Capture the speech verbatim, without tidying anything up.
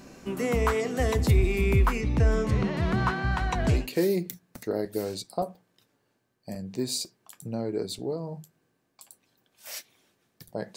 Key, drag those up, and this node as well.